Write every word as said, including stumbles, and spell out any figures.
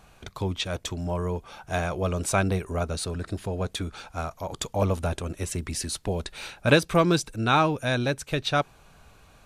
coach uh, tomorrow, uh, well on Sunday rather, so looking forward to uh, to all of that on S A B C Sport. But as promised, now uh, let's catch up